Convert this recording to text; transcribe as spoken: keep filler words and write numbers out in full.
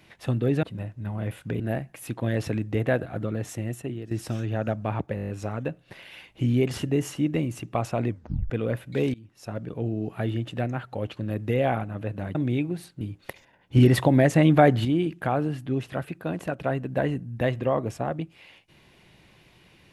São dois, né? Não é F B I, né? Que se conhece ali desde a adolescência e eles são já da barra pesada. E eles se decidem se passar ali pelo F B I, sabe? Ou agente da narcótico, né? D E A, na verdade. Amigos. E, e eles começam a invadir casas dos traficantes atrás das, das drogas, sabe?